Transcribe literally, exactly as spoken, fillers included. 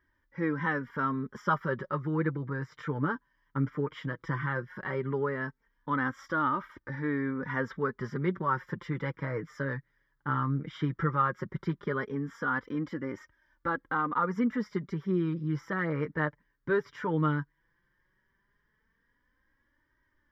who have um, suffered avoidable birth trauma. I'm fortunate to have a lawyer on our staff who has worked as a midwife for two decades, so um, she provides a particular insight into this. But um, I was interested to hear you say that birth trauma